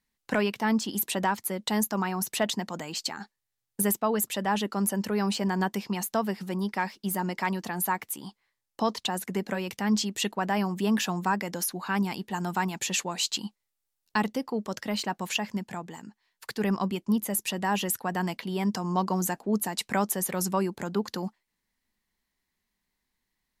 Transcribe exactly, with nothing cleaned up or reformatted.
Projektanci i sprzedawcy często mają sprzeczne podejścia. Zespoły sprzedaży koncentrują się na natychmiastowych wynikach i zamykaniu transakcji, podczas gdy projektanci przykładają większą wagę do słuchania i planowania przyszłości. Artykuł podkreśla powszechny problem, w którym obietnice sprzedaży składane klientom mogą zakłócać proces rozwoju produktu